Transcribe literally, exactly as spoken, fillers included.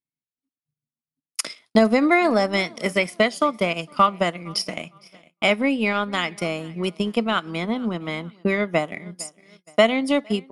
November eleventh is a special day called Veterans Day. Every year on that day, we think about men and women who are veterans. Veterans are people